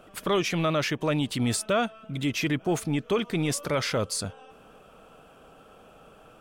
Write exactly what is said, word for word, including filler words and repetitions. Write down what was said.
Впрочем, на нашей планете места, где черепов не только не страшатся,